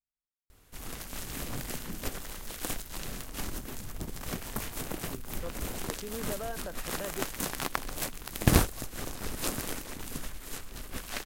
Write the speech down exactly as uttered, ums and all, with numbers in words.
طب في ميزة بقى انت هتحبها جدا،